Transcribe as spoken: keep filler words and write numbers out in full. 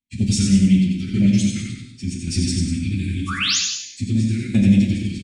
Si può passare un momento, ma giusto senza senza senza senza senza senza senza senza senza senza senza senza senza senza